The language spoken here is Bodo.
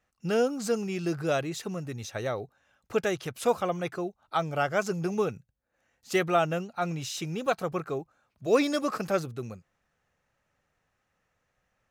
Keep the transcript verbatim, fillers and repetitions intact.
नों जोंनि लोगोआरि सोमोन्दोनि सायाव फोथायखेबस' खालामनायखौ आं रागा जोंदोंमोन, जेब्ला नों आंनि सिंनि बाथ्राफोरखौ बयनोबो खोन्थाजोबदोंमोन।